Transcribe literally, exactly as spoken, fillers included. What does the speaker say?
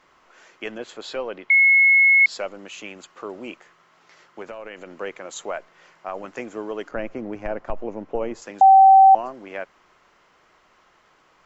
In this facility, seven machines per week without even breaking a sweat. Uh, when things were really cranking, we had a couple of employees, things were long, we had